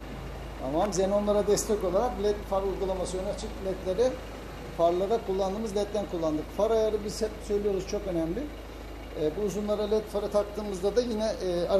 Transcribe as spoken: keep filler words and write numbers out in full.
Tamam. Xenonlara destek olarak led far uygulaması öne açık ledleri farlara kullandığımız ledden kullandık. Far ayarı biz hep söylüyoruz, çok önemli. E, bu uzunlara led farı taktığımızda da yine e,